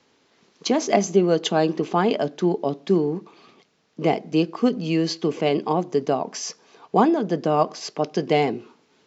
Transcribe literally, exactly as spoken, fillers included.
just as they were trying to find a tool or two that they could use to fend off the dogs one of the dogs spotted them